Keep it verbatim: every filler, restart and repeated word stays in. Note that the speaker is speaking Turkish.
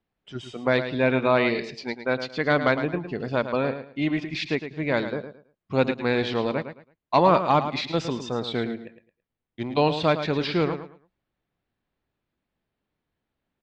Türsün. Belki ileride daha iyi seçenekler çıkacak. Yani ben dedim ki mesela bana iyi bir iş teklifi geldi. Product Manager olarak. Ama abi iş nasıl sana söyleyeyim. Günde on saat çalışıyorum.